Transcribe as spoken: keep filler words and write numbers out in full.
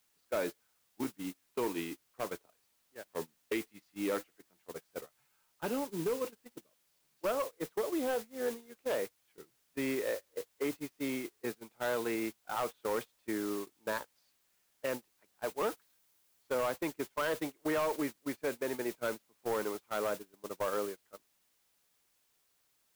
skies would be totally privatized. Yeah. From A T C, air traffic control, et cetera. I don't know what to think about this. Well, it's what we have here in the U K. True. The uh, A T C is entirely outsourced to NATS, and it works. So I think it's fine. I think we all we've we've said many many times before, and it was highlighted in one of our earliest comments.